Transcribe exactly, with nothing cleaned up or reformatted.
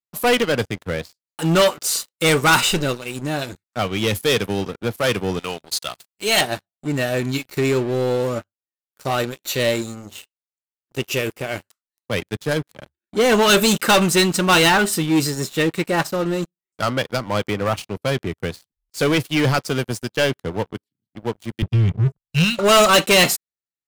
Afraid of anything, Chris? Not irrationally, no. Oh, well, you're afraid of all the afraid of all the normal stuff. Yeah, you know, nuclear war, climate change, the Joker. Wait, the Joker? Yeah, what if he comes into my house and uses this Joker gas on me? That may, that might be an irrational phobia, Chris. So if you had to live as the Joker, what would what would you be doing? Well, I guess